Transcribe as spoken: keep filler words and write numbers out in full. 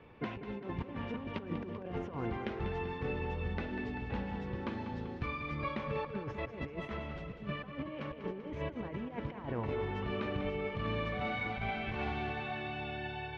Fruto de tu corazón. Con ustedes, el padre Ernesto María Caro.